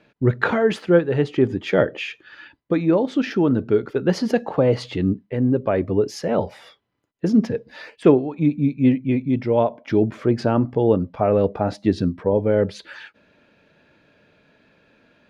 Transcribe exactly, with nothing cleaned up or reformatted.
recurs throughout the history of the church, but you also show in the book that this is a question in the Bible itself, isn't it? So you you you you draw up Job, for example, and parallel passages in Proverbs.